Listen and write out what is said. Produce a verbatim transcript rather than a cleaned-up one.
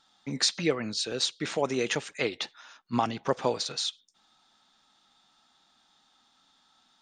experiences before the age of eight, Money proposes.